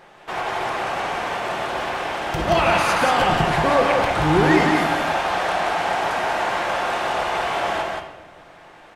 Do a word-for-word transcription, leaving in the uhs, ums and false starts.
What a start! Good grief!